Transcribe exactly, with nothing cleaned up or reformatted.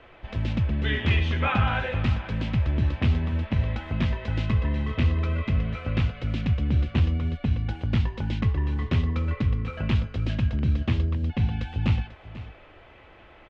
Release your body.